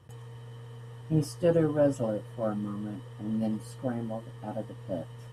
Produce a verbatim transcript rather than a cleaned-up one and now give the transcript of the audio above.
He stood irresolute for a moment, and then scrambled out of the pit.